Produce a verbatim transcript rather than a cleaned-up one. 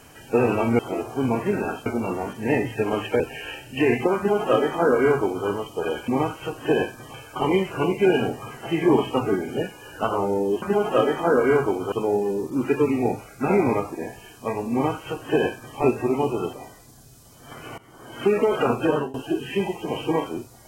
何名かこれまずいんじゃないですか。今ね、せんまん近い。じゃあいただきました、あれはい、ありがとうございましたね。もらっちゃって、紙、紙切れの寄付をしたというね、あの、いただきました、あれはい、ありがとうございます。その、受け取りも何もなくね、あの、もらっちゃって、はい、それまでです。それから、じゃあ、申告とかしてます？